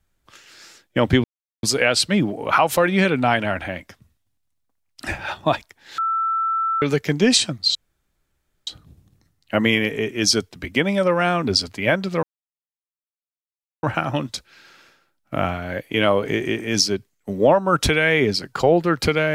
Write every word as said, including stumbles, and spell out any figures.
You know, people ask me, how far do you hit a nine iron, Hank? Like, what are the conditions? I mean, is it the beginning of the round? Is it the end of the round? Uh, you know, is it warmer today? Is it colder today?